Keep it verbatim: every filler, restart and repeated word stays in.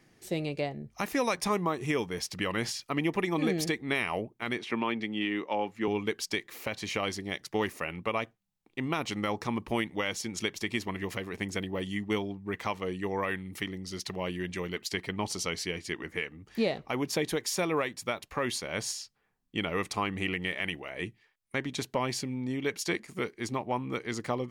thing again. I feel like time might heal this, to be honest. I mean, you're putting on mm. lipstick now, and it's reminding you of your lipstick fetishizing ex-boyfriend, but I imagine there'll come a point where, since lipstick is one of your favourite things anyway, you will recover your own feelings as to why you enjoy lipstick and not associate it with him. Yeah. I would say to accelerate that process, you know, of time healing it anyway, maybe just buy some new lipstick that is not one that is a colour